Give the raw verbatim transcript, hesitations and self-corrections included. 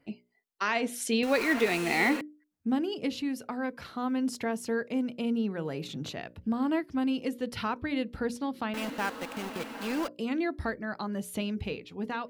I see what you're doing there. Money issues are a common stressor in any relationship. Monarch Money is the top-rated personal finance app that can get you and your partner on the same page without